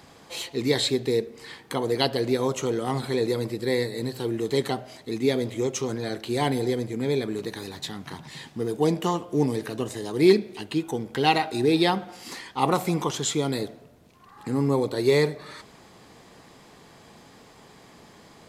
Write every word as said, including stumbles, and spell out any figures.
El día siete, Cabo de Gata, el día ocho en Los Ángeles, el día veintitrés en esta biblioteca, el día veintiocho en el Arquián y el día veintinueve en la Biblioteca de la Chanca. Nueve cuentos, uno el catorce de abril, aquí con Clara y Bella. Habrá cinco sesiones en un nuevo taller.